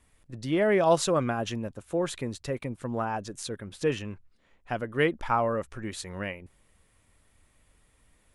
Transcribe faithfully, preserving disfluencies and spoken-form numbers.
The Dieri also imagine that the foreskins taken from lads at circumcision have a great power of producing rain.